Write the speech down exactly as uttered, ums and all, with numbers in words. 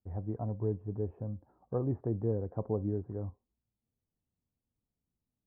They have the unabridged edition, or at least they did a couple of years ago.